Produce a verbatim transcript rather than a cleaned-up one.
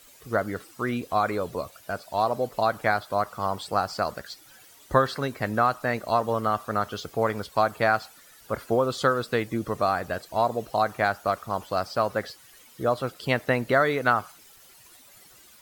to grab your free audiobook. That's audiblepodcast.com slash Celtics. Personally, cannot thank Audible enough for not just supporting this podcast, but for the service they do provide. That's audiblepodcast.com slash Celtics. We also can't thank Gary enough